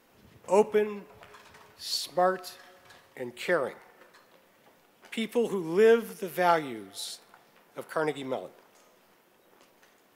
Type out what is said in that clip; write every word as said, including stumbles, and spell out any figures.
Open, smart, and caring. People who live the values of Carnegie Mellon.